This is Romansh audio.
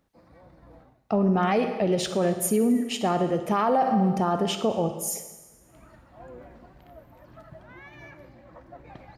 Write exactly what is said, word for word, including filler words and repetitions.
Aunc mai ei la scolaziun stada da tala muntada sco oz.